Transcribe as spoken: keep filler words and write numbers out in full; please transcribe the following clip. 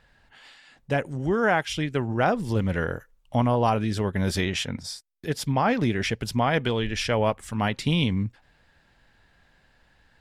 that we're actually the rev limiter on a lot of these organizations. It's my leadership. It's my ability to show up for my team.